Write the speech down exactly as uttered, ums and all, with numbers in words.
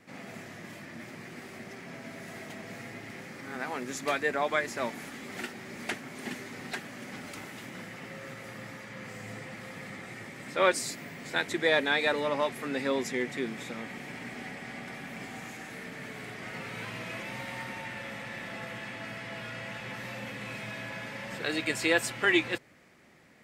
Oh, that one just about did all by itself. So it's it's not too bad. Now I got a little help from the hills here too. So. so as you can see, that's pretty. It's